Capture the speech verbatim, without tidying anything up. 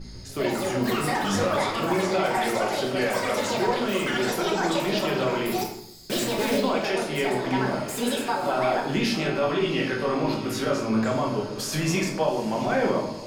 История почему побеждает себя сборной, и это будет лишнее давление. Ну, отчасти я его понимаю. А, лишнее давление, которое может быть связано на команду в связи с Павлом Мамаевым,